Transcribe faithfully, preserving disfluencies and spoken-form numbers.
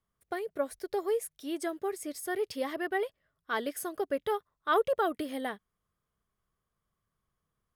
ପାଇଁ ପ୍ରସ୍ତୁତ ହୋଇ ସ୍କି ଜମ୍ପର୍ ଶୀର୍ଷରେ ଠିଆ ହେବାବେଳେ ଆଲେକ୍ସଙ୍କ ପେଟ ଆଉଟିପାଉଟି ହେଲା।